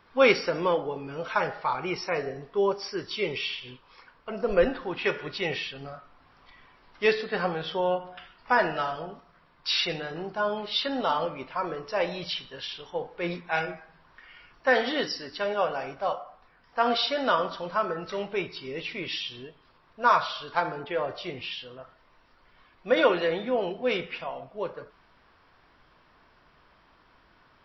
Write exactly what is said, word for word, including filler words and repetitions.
为什么我们和法利赛人多次进食，而你的门徒却不进食呢？耶稣对他们说，伴郎岂能当新郎与他们在一起的时候悲哀？但日子将要来到，当新郎从他们中被劫去时，那时他们就要进食了。没有人用未漂过的